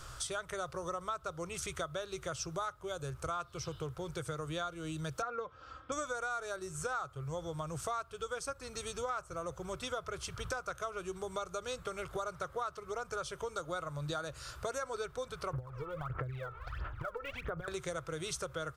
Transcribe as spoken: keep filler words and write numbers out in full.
C'è anche la programmata bonifica bellica subacquea del tratto sotto il ponte ferroviario Il Metallo, dove verrà realizzato il nuovo manufatto e dove è stata individuata la locomotiva precipitata a causa di un bombardamento nel quarantaquattro durante la seconda guerra mondiale. Parliamo del ponte tra Bozzolo e Marcaria. La bonifica bellica era prevista per